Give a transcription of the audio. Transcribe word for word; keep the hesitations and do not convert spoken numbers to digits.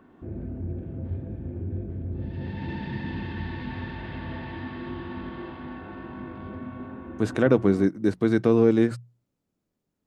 Pues claro, pues de- después de todo él es